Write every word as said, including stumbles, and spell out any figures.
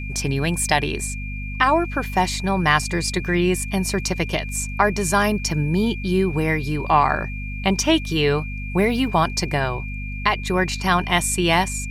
continuing studies. Our professional master's degrees and certificates are designed to meet you where you are and take you where you want to go. At Georgetown S C S,